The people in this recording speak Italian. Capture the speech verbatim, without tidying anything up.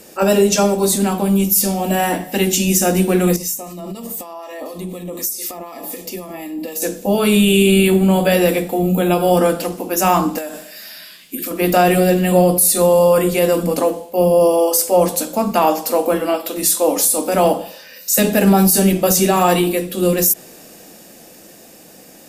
avere, diciamo così, una cognizione precisa di quello che si sta andando a fare o di quello che si farà effettivamente. Se poi uno vede che comunque il lavoro è troppo pesante, il proprietario del negozio richiede un po' troppo sforzo e quant'altro, quello è un altro discorso, però se per mansioni basilari che tu dovresti